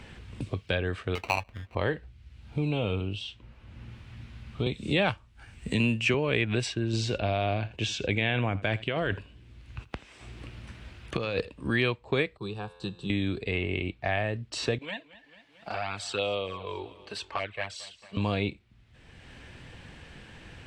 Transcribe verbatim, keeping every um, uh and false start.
but better for the popping part. Who knows? But yeah, enjoy. This is uh, just, again, my backyard. But real quick, we have to do a ad segment. Uh, so this podcast might